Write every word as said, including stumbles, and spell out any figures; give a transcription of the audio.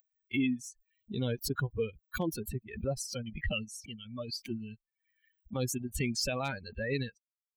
is, you know, to cop a concert ticket, but that's only because, you know, most of the most of the things sell out in a day, innit?